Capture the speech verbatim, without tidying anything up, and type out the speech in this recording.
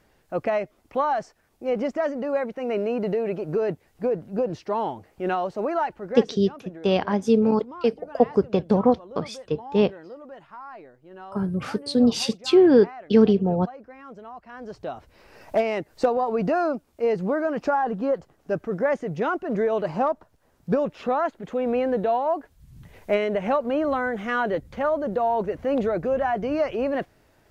okay? Plus, it just doesn't do everything they need to do to get good, good, good and strong, you know. So we like progressive jumping drills. て味も結構濃くてドロッとしてて、あの普通にシチューよりも。And so what we do is we're going to try to get the progressive jumping drill to help build trust between me and the dog, and to help me learn how to tell the dog that things are a good idea, even if